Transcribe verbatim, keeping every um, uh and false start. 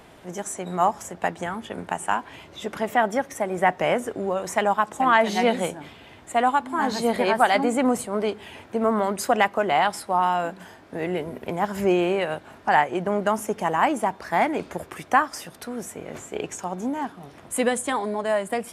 Je veux dire c'est mort, c'est pas bien, j'aime pas ça. Je préfère dire que ça les apaise ou euh, ça leur apprend ça à gérer. Ça leur apprend à gérer voilà, des émotions, des, des moments, soit de la colère, soit euh, énervé. Euh, voilà. Et donc, dans ces cas-là, ils apprennent. Et pour plus tard, surtout, c'est extraordinaire. Sébastien, on demandait à Estelle si